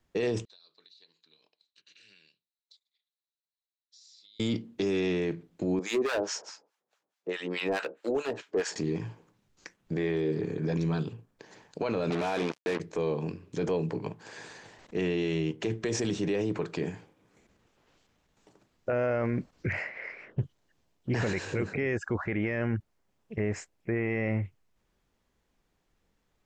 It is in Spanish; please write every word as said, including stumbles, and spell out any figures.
Esta, por ejemplo, si eh, pudieras eliminar una especie de, de animal, bueno, de animal, insecto, de todo un poco, eh, ¿qué especie elegirías y por qué? Am, híjole, creo que escogería este,